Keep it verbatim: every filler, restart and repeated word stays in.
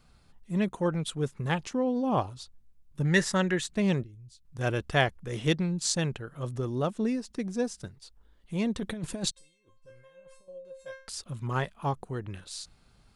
in accordance with natural laws, the misunderstandings that attack the hidden center of the loveliest existence, and to confess to you the manifold effects of my awkwardness.